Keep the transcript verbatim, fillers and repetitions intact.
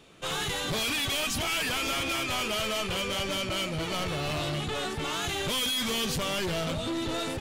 Holy Ghost fire, la la la la la la la la la la. Holy Ghost fire.